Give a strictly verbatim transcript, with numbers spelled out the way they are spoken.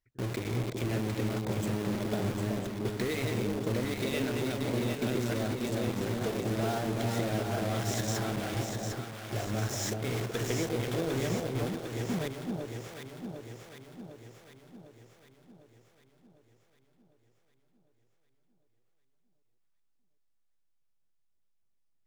lo que es finalmente más consumo de bancos. Ustedes por ahí tienen alguna política que sea popular, que sea la más sana, la más eh, preferida por todos, digamos,